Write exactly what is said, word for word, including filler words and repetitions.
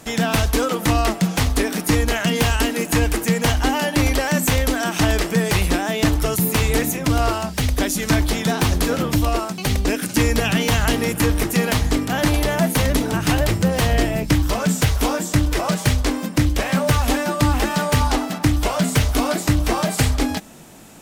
لا ترفع تقتنع يعني تقتنع اني لازم احبك نهاية قصدي اسمع خشمك لا ترفع تقتنع يعني تقتنع اني لازم احبك خش خش خش هوا هوا هوا خش خش خش